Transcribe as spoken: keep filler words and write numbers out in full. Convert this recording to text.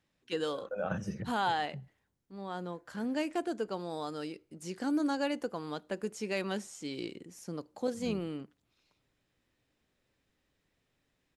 けど、味が。はい。もうあの考え方とかも、あの時間の流れとかも全く違いますし、その個うん。人